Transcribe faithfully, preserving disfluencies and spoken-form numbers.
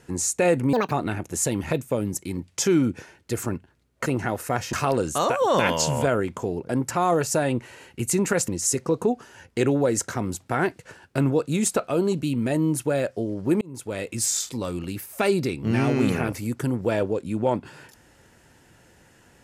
Instead, me and my partner have the same headphones in two different Klinghao fashion colors. Oh. That, that's very cool. And Tara saying, it's interesting, it's cyclical, it always comes back, and what used to only be menswear or women's wear is slowly fading. Mm. Now we have, you can wear what you want.